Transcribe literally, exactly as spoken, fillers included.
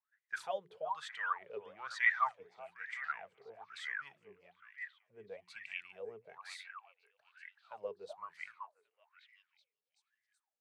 The film told the story of the U S A hockey team that triumphed over the Soviet Union in the nineteen eighty Olympics. I love this movie.